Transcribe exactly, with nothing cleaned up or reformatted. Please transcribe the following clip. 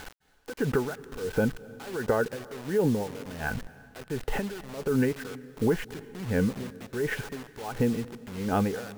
Such a direct person I regard as the real normal man, as his tender Mother Nature wished to see him when she graciously brought him into being on the earth.